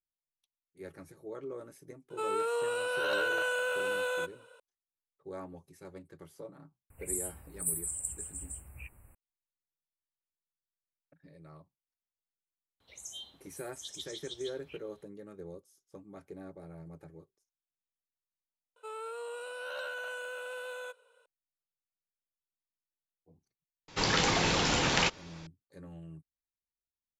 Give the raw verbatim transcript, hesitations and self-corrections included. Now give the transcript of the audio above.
Y alcancé a jugarlo en ese tiempo, todavía hacíamos simuladores con unos colegas. Jugábamos quizás veinte personas, pero ya, ya murió, definitivamente. Eh, no. Quizás, quizás hay servidores, pero están llenos de bots. Son más que nada para matar bots. En, en un